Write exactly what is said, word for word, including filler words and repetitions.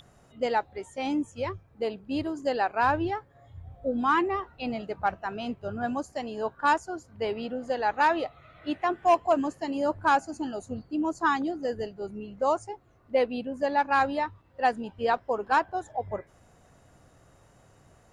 de la presencia del virus de la rabia humana en el departamento. No hemos tenido casos de virus de la rabia y tampoco hemos tenido casos en los últimos años, desde el dos mil doce, de virus de la rabia transmitida por gatos o por